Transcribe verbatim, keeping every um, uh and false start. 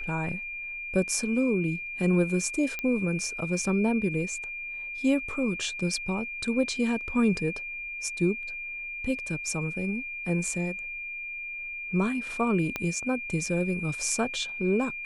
reply, but slowly and with the stiff movements of a somnambulist, he approached the spot to which he had pointed, stooped, picked up something, and said, "My folly is not deserving of such luck."